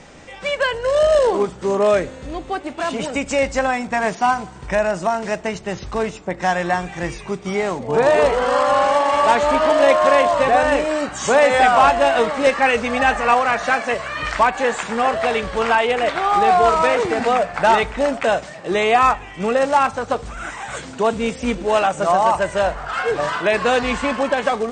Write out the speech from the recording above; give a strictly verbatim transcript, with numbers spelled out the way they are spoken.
Sfidă, nu! Usturoi. Nu pot, e prea bun. Și știi ce e cel mai interesant? Că Răzvan gătește scoici pe care le-am crescut eu, bă. Dar știi cum le crește, băi? Băi, se bagă în fiecare dimineață la ora șase, face snorkeling până la ele, le vorbește, bă, da. Le cântă, le ia, nu le lasă să... Tot nisipul ăla să, no. să, să, să, să... Le dă nisipul, uite așa cu...